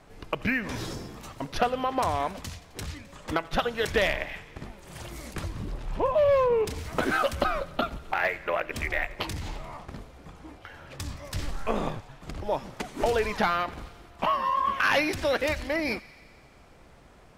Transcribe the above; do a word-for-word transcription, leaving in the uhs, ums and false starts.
abused. I'm telling my mom, and I'm telling your dad. Woo! I ain't know I could do that. Uh, come on, old lady time. I used to hit me.